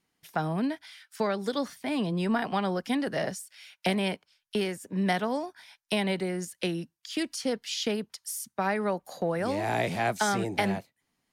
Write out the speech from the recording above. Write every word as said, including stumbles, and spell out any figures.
phone for a little thing, and you might want to look into this. And it is metal, and it is a Q-tip shaped spiral coil. Yeah, I have um, seen that. And